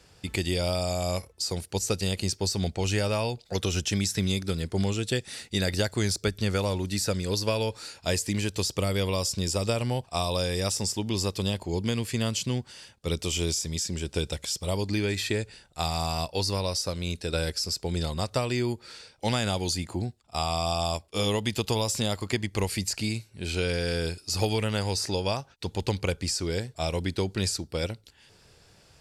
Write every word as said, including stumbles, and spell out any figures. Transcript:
I keď ja som v podstate nejakým spôsobom požiadal o to, že či mi s tým niekto nepomôžete. Inak ďakujem spätne, veľa ľudí sa mi ozvalo aj s tým, že to spravia vlastne zadarmo, ale ja som slúbil za to nejakú odmenu finančnú, pretože si myslím, že to je tak spravodlivejšie a ozvala sa mi, teda jak som spomínal, Natáliu, ona je na vozíku a robí toto vlastne ako keby proficky, že z hovoreného slova to potom prepisuje a robí to úplne super.